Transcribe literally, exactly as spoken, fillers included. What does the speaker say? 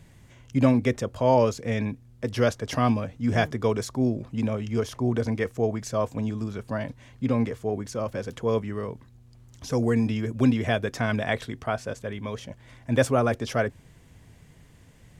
you don't get to pause and address the trauma. You have to go to school. You know, your school doesn't get four weeks off when you lose a friend. You don't get four weeks off as a twelve-year-old. So when do you when do you have the time to actually process that emotion? And that's what I like to try to